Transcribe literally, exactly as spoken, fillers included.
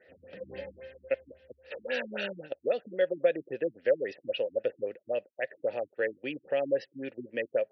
Welcome everybody to this very special episode of Extra Hot Crate. We promised you'd we'd make up